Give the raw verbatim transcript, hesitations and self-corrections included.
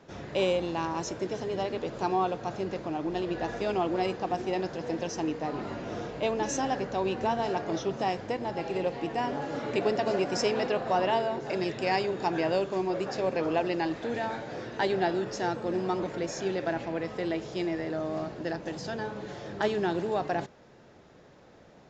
eh, la asistencia sanitaria que prestamos a los pacientes con alguna limitación o alguna discapacidad en nuestros centros sanitarios. Es una sala que está ubicada en las consultas externas de aquí del hospital, que cuenta con dieciséis metros cuadrados, en el que hay un cambiador, como hemos dicho, regulable en altura, hay una ducha con un mango flexible para favorecer la higiene de, los, de las personas, hay una grúa para